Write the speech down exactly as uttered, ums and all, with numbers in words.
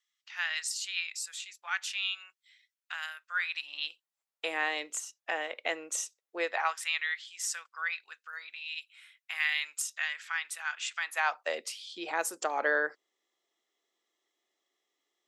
because she so she's watching uh, Brady, and uh, and with Alexander, he's so great with Brady, and uh, finds out she finds out that he has a daughter.